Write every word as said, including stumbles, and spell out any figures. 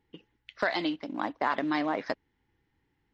for anything like that in my life.